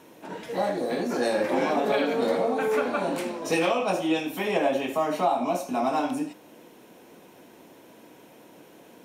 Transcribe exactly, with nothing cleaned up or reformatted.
C'est drôle parce qu'il y a une fille, j'ai fait un show à Amos, puis la madame me dit